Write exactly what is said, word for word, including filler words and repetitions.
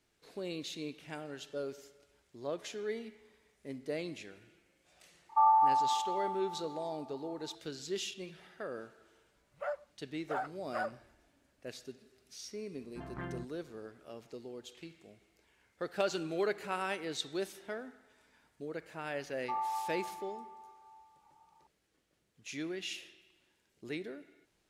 queen, she encounters both luxury and danger. And as the story moves along, the Lord is positioning her to be the one that's the, seemingly the deliverer of the Lord's people. Her cousin Mordecai is with her. Mordecai is a faithful Jewish leader.